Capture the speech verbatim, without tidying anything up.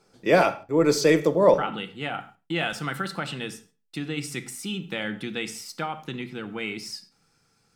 Yeah, it would have saved the world. Probably, yeah. Yeah, so my first question is, do they succeed there? Do they stop the nuclear waste